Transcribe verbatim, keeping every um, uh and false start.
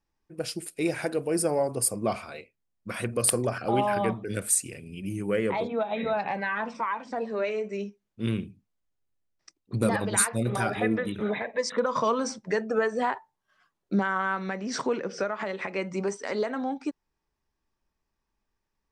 بشوف اي حاجه بايظه واقعد اصلحها يعني. بحب اصلح قوي الحاجات اه، بنفسي، يعني دي هوايه برضه. ايوه ايوه، انا عارفه عارفه الهوايه دي. امم لا ببقى بالعكس، ما مستمتع قوي بحبش ما بيها. بحبش كده خالص، بجد بزهق. ما ماليش خلق بصراحه للحاجات دي، بس اللي انا ممكن